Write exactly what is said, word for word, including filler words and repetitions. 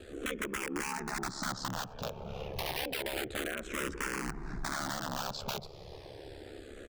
think about why that was so selective. I think the Wellington Astros game,